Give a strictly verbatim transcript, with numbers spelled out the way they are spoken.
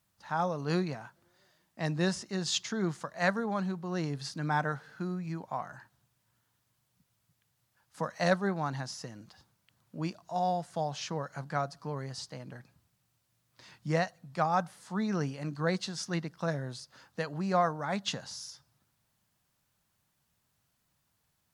Hallelujah. And this is true for everyone who believes, no matter who you are. For everyone has sinned. We all fall short of God's glorious standard. Yet God freely and graciously declares that we are righteous.